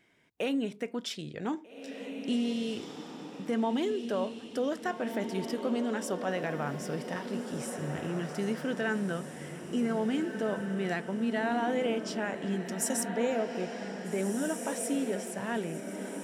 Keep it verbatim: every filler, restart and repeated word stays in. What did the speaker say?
en este cuchillo, ¿no? Y de momento todo está perfecto. Yo estoy comiendo una sopa de garbanzo, está riquísima y me lo estoy disfrutando. Y de momento me da con mirar a la derecha y entonces veo que de uno de los pasillos sale